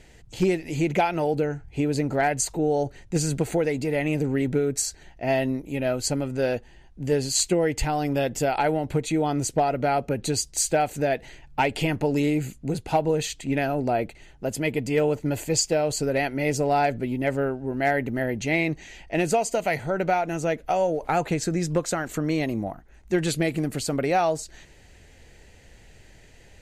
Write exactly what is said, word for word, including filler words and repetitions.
he had, he had gotten older. He was in grad school. This is before they did any of the reboots and, you know, some of the, the storytelling that uh, I won't put you on the spot about, but just stuff that I can't believe was published, you know, like let's make a deal with Mephisto so that Aunt May's alive, but you never were married to Mary Jane. And it's all stuff I heard about. And I was like, oh, okay, so these books aren't for me anymore. They're just making them for somebody else.